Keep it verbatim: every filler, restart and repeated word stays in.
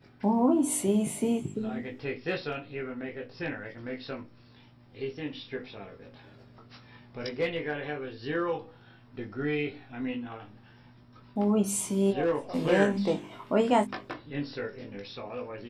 Uy, sí, sí, So I sí. could take this on here and make it thinner. I can make some eighth inch strips out of it. But again, you got to have a zero degree, I mean, uh, Uy, sí, zero clearance excelente. Oiga, insert in there, so otherwise